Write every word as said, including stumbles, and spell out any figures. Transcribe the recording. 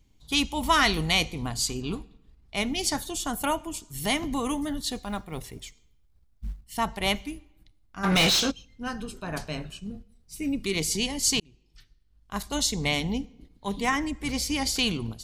και υποβάλλουν αίτημα ασύλου, εμείς αυτούς τους ανθρώπους δεν μπορούμε να τους επαναπροωθήσουμε. Θα πρέπει αμέσως να τους παραπέμψουμε στην υπηρεσία ασύλου. Αυτό σημαίνει ότι αν η υπηρεσία ασύλου μας